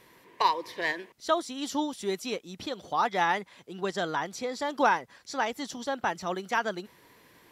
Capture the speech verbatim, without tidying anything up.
保存。消息一出，学界一片哗然，因为这蓝千山馆是来自出身板桥林家的林。